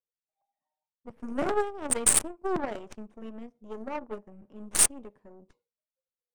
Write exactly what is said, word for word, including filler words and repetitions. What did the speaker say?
The following is a simple way to implement the algorithm in pseudocode.